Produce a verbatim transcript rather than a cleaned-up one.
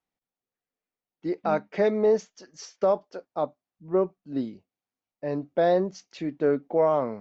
The alchemist stopped abruptly, and bent to the ground.